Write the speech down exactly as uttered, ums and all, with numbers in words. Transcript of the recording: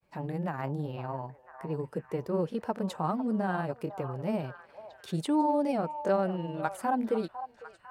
장르는 아니에요. 그리고 그때도 힙합은 저항 문화였기 때문에 기존의 어떤 막 사람들이